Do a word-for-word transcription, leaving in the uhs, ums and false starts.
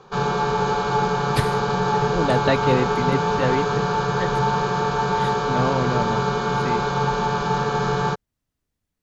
Un ataque de epilepsia, ¿viste? No, no, no.